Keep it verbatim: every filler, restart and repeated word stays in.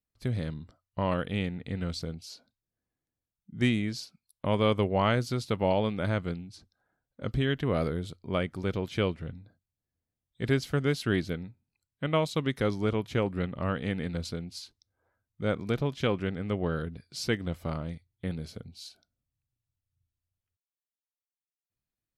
to him are in innocence. These, although the wisest of all in the heavens, appear to others like little children. It is for this reason, and also because little children are in innocence, that little children in the word signify innocence.